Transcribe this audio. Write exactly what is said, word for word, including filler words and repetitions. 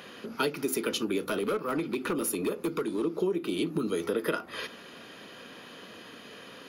ஐக்கிய தேசிய கட்சியினுடைய தலைவர் ரணில் விக்ரமசிங்கே இப்படி ஒரு கோரிக்கையை முன்வைத்திருக்கிறார்.